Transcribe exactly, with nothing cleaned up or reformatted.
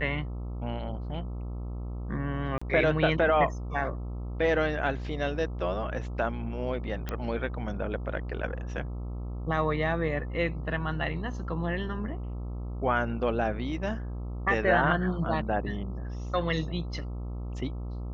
Sí. Uh-huh. Mm, okay, pero, muy pero, pero al final de todo está muy bien, muy recomendable para que la veas, ¿eh? La voy a ver. ¿Entre mandarinas? ¿Cómo era el nombre? Cuando la vida te, ah, te da mandarinas. mandarinas. Como el dicho. Sí.